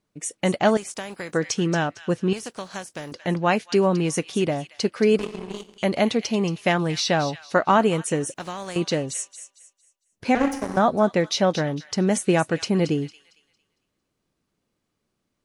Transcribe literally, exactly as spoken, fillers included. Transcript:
and Ellie Steingraber team up with musical husband and wife duo Musiquita to create a unique and entertaining family show for audiences of all ages. Parents will not want their children to miss the opportunity.